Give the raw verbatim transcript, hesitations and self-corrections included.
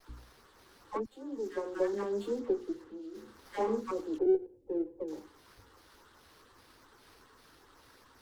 fourteen December nineteen fifty-three, ten forty-eight,